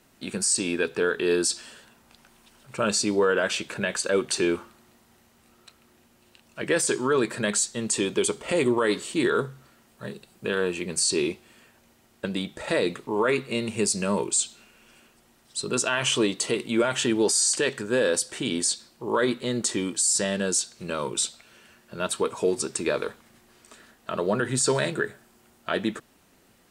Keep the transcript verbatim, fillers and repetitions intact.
you can see that there is, I'm trying to see where it actually connects out to. I guess it really connects into, there's a peg right here, right there as you can see, and the peg right in his nose. So this actually, ta you actually will stick this piece right into Santa's nose, and that's what holds it together. Now, no wonder he's so angry. I'd be